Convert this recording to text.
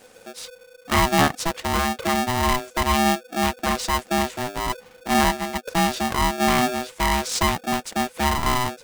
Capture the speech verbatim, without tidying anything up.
I want to try to realize that I make myself miserable, and I'm in a place of odd man whose very sight makes me feel hard.